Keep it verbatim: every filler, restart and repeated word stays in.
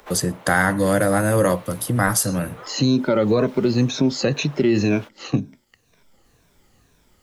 Você tá agora lá na Europa. Que massa, mano. Sim, cara, agora, por exemplo, são sete e treze, né?